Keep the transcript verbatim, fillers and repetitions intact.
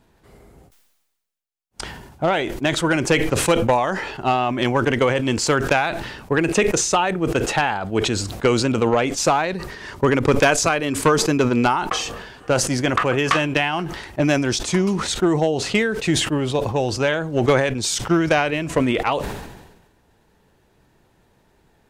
All right, next we're going to take the foot bar, um, and we're going to go ahead and insert that. We're going to take the side with the tab, which is goes into the right side. We're going to put that side in first into the notch. Dusty's going to put his end down, and then there's two screw holes here, two screw holes there. We'll go ahead and screw that in from the out.